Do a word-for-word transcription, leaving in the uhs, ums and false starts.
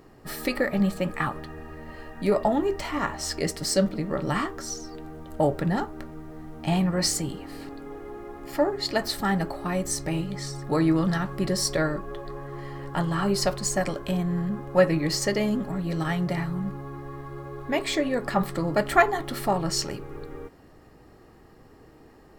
figure anything out. Your only task is to simply relax, open up, and receive. First, let's find a quiet space where you will not be disturbed. Allow yourself to settle in, whether you're sitting or you're lying down. Make sure you're comfortable, but try not to fall asleep.